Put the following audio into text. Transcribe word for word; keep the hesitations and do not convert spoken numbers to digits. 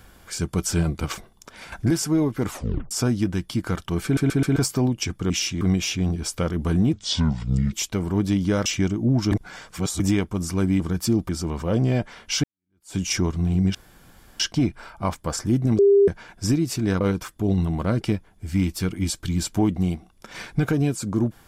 пациентов. Для своего перформанса едокий картофель лучше превращи помещение старой больницы в нечто вроде ярчеры ужин, где под зловей вратил призывания шевелятся черные мешки, а в последнем зрители обывают в полном мраке ветер из преисподней. Наконец, группа